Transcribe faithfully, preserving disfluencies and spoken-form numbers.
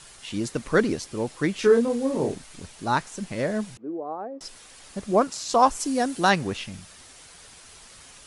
She is the prettiest little creature in the world, with flaxen hair, blue eyes, at once saucy and languishing.